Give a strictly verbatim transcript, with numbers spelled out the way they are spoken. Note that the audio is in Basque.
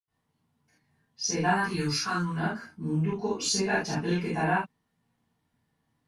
Segalari euskaldunak munduko sega txapelketara